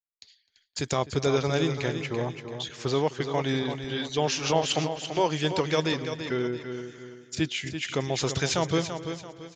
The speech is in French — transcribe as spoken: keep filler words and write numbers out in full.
C'était un peu d'adrénaline quand même, tu vois. Parce qu'il faut savoir que quand les, les gens, gens sont, sont morts, ils viennent te regarder. Donc, euh, tu sais, tu, tu commences à stresser un peu.